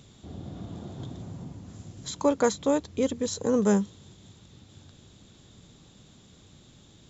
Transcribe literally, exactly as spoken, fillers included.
сколько стоит ирбис нб